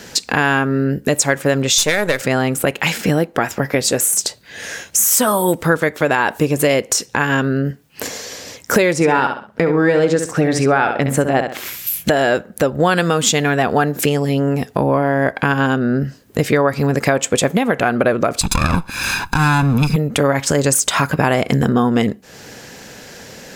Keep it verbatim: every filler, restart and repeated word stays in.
um, it's hard for them to share their feelings. Like, I feel like breath work is just so perfect for that because it um, clears you out. It really just clears you out. And so that the the one emotion or that one feeling, or um, if you're working with a coach, which I've never done, but I would love to do, um, you can directly just talk about it in the moment.